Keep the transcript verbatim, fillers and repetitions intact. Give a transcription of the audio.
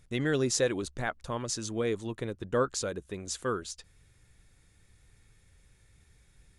They merely said it was Pap Thomas's way of looking at the dark side of things first.